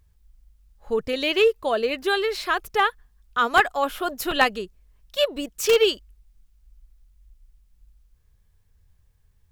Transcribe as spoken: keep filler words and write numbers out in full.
হোটেলের এই কলের জলের স্বাদটা আমার অসহ্য লাগে। কি বিচ্ছিরি!